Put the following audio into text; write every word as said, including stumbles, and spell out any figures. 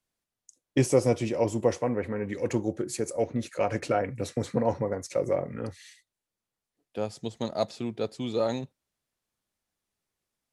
ist das natürlich auch super spannend, weil ich meine, die Otto-Gruppe ist jetzt auch nicht gerade klein. Das muss man auch mal ganz klar sagen. Ne? Das muss man absolut dazu sagen.